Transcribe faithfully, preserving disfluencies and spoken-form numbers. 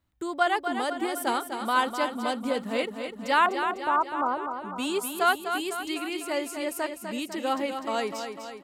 अक्टूबरक मध्य सँ मार्चक मध्य धरि जाड़क तापमान बीस सँ तीस डिग्री सेल्सियसक बीच रहैत अछि।